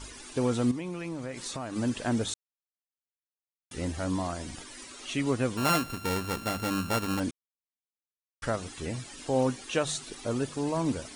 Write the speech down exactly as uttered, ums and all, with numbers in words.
There was a mingling of excitement and a in her mind. She would have liked to go to that embodiment of gravity for just a little longer.